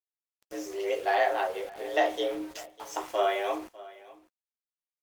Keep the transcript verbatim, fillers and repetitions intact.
Just leave it like that, like, let him suffer, you know.